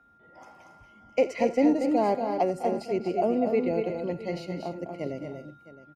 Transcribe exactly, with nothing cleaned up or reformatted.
It has been described as essentially the only video documentation of the killing.